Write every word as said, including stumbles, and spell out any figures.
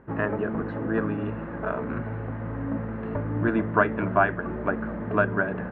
and yet looks really, um, really bright and vibrant, like blood red.